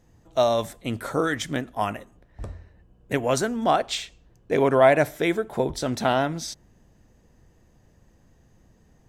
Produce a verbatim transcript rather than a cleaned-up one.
of encouragement on it. It wasn't much. They would write a favorite quote sometimes.